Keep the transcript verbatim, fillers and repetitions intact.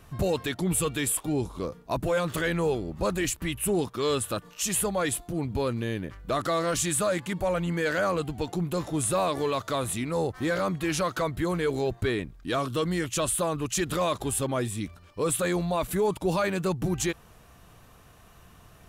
Bote, cum să descurcă? Apoi antrenorul. Bă, deci pițurcă ăsta, ce să mai spun, bă, nene? Dacă ar așeza echipa la nimereală după cum dă cu Zarul la casino, eram deja campioni europeni. Iar de Mircea Sandu, ce dracu să mai zic? Ăsta e un mafiot cu haine de buget.